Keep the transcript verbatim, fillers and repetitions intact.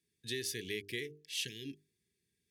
بجے سے لے کے شام